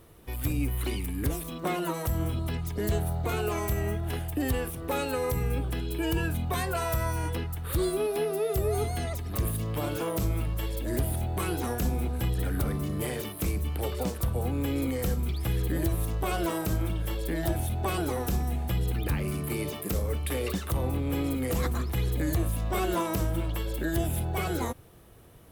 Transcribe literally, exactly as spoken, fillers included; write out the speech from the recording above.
Wie Luftballon, Luftballon, Luftballon, Luftballon. Uh, Luftballon, Luftballon, då landet vi på balkongen. Luftballon, luftballon, nej vi drar till kongen. Luftballon, luftballon.